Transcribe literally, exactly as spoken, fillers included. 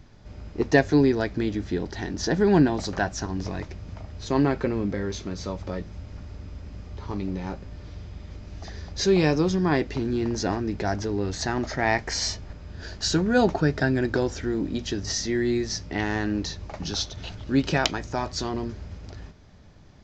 it definitely like made you feel tense. Everyone knows what that sounds like, so I'm not going to embarrass myself by humming that. So yeah, those are my opinions on the Godzilla soundtracks. So real quick, I'm going to go through each of the series and just recap my thoughts on them.